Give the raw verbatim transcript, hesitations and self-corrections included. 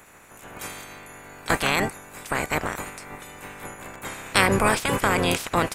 Again, try them out. And brush and varnish onto